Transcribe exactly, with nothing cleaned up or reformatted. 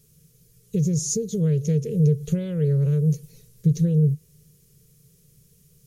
It is situated in the prairie land between